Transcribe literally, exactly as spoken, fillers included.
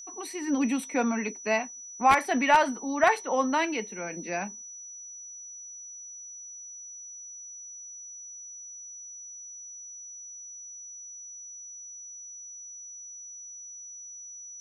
Yok mu sizin ucuz kömürlükte? Varsa biraz uğraş da ondan getir önce.